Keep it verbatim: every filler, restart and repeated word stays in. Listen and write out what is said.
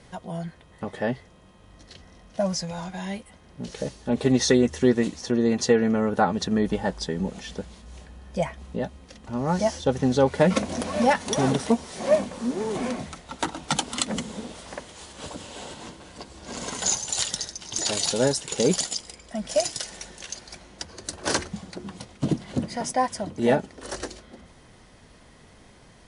that one. Okay. Those are all right. Okay. And can you see through the through the interior mirror without having to move your head too much? The... Yeah. Yeah. All right. Yeah. So everything's okay. Yeah. Wonderful. Okay. So there's the key. Thank you. Shall I start up? Yeah.